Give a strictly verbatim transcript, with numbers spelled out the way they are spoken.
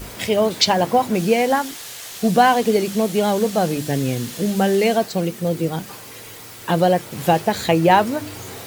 כשהלקוח מגיע אליו, הוא בא הרי כדי לקנות דירה, הוא לא בא והתעניין, הוא מלא רצון לקנות דירה, אבל ואתה חייב